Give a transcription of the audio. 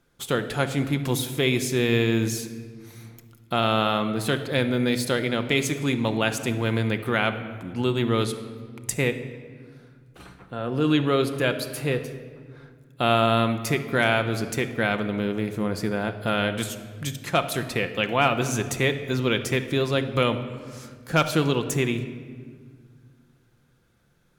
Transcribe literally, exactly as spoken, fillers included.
start touching people's faces. Um, they start, and then they start, you know, basically molesting women. They grab Lily Rose tit, uh, Lily Rose Depp's tit, um, tit grab. There's a tit grab in the movie if you want to see that. Uh, just, just cups her tit. Like, wow, this is a tit. This is what a tit feels like. Boom, cups her little titty.